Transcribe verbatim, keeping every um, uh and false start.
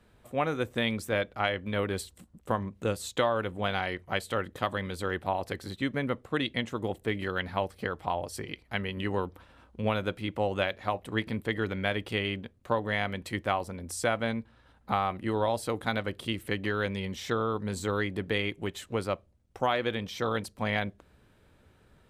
One of the things that I've noticed from the start of when I, I started covering Missouri politics is you've been a pretty integral figure in healthcare policy. I mean, you were one of the people that helped reconfigure the Medicaid program in two thousand seven. Um, you were also kind of a key figure in the Insure Missouri debate, which was a private insurance plan